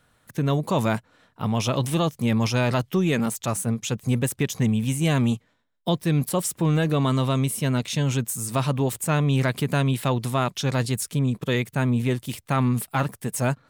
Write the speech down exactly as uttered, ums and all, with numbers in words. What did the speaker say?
Fakty naukowe, a może odwrotnie, może ratuje nas czasem przed niebezpiecznymi wizjami. O tym, co wspólnego ma nowa misja na Księżyc z wahadłowcami, rakietami V dwa czy radzieckimi projektami wielkich tam w Arktyce,